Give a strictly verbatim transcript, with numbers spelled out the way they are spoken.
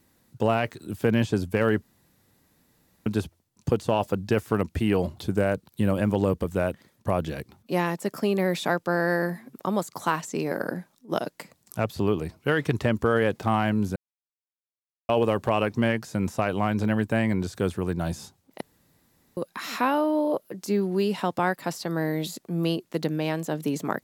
black finish is very, it just puts off a different appeal to that, you know, envelope of that project. Yeah, it's a cleaner, sharper, almost classier look. Absolutely. Very contemporary at times, all with our product mix and sight lines and everything, and just goes really nice. How do we help our customers meet the demands of these markets?